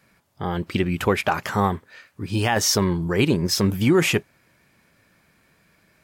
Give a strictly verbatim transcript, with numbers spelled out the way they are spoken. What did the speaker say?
on P W Torch dot com, where he has some ratings, some viewership